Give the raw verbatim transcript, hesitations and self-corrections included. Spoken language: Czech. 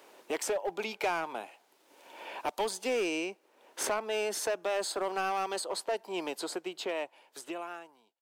jak se oblíkáme. A později sami sebe srovnáváme s ostatními, co se týče vzdělání.